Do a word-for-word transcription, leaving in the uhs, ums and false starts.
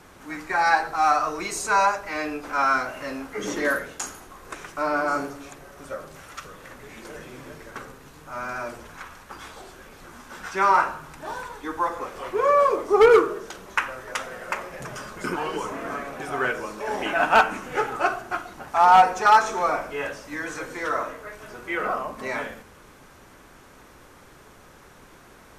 We've got uh, Elisa and uh, and Sherry. Um, who's our? Uh, John, you're Brooklyn. Woo! Woohoo! Who's the blue one? He's the red one. uh, Joshua. Yes. You're Zafiro. Zafiro. Yeah. Okay.